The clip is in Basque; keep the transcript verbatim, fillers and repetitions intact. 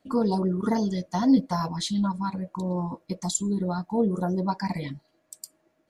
lau lurraldetan eta Baxe Nafarreko eta Zuberoako lurralde bakarrean.